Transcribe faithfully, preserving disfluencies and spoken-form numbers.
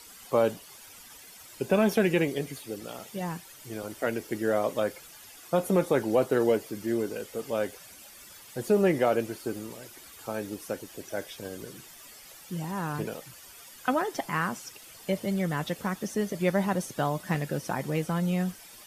but but then I started getting interested in that. Yeah. You know, and trying to figure out like not so much like what there was to do with it, but like I certainly got interested in like kinds of psychic protection and yeah. You know. I wanted to ask if in your magic practices, have you ever had a spell kind of go sideways on you?